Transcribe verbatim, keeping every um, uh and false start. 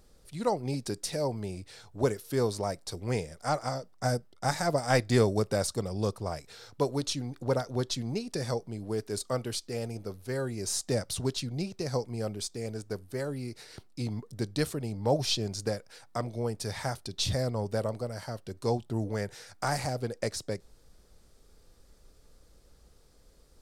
You don't need to tell me what it feels like to win. I I I, I have an idea what that's going to look like. But what you what I, what you need to help me with is understanding the various steps. What you need to help me understand is the very em, the different emotions that I'm going to have to channel, that I'm going to have to go through when I have an expectation